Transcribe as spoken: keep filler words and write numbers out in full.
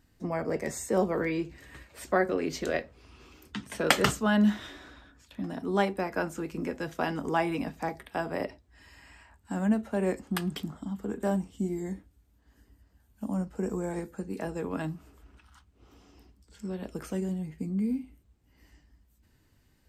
more of like a silvery, sparkly to it. So this one, let's turn that light back on so we can get the fun lighting effect of it. I'm gonna put it, I'll put it down here. I don't want to put it where I put the other one, so that it looks like on my finger.